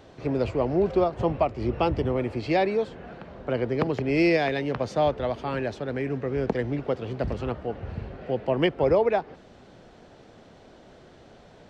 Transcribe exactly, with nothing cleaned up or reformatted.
Régimen de ayuda mutua, son participantes, no beneficiarios. Para que tengamos una idea, el año pasado trabajaban en la zona medida un promedio de tres mil cuatrocientas personas por, por, por mes por obra.